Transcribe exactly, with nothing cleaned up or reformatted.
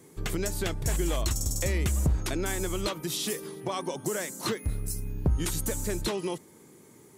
Vanessa and Pegula, ayy. And I ain't never loved this shit, but I got good at it quick. Used to step ten toes, no